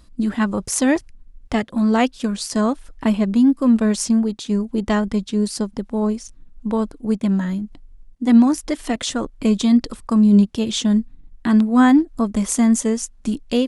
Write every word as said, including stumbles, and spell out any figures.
You have observed that, unlike yourself, I have been conversing with you without the use of the voice, but with the mind. The most effectual agent of communication and one of the senses, the